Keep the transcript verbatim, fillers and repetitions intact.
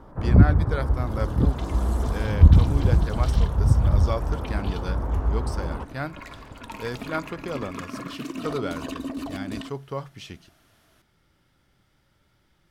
Bienal bir taraftan da bu e, kamuyla temas noktasını azaltırken ya da yok sayarken e, filantropi alanına sıkışıp kalıverdi. Yani çok tuhaf bir şekilde.